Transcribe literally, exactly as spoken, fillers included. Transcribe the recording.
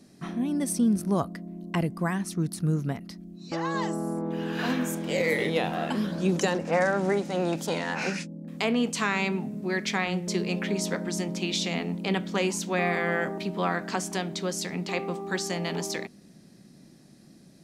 behind-the-scenes look at a grassroots movement. Yes! I'm scared. Yeah. You've done everything you can. Anytime we're trying to increase representation in a place where people are accustomed to a certain type of person and a certain